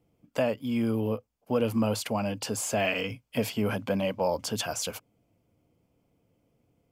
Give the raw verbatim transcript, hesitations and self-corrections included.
that you would have most wanted to say if you had been able to testify?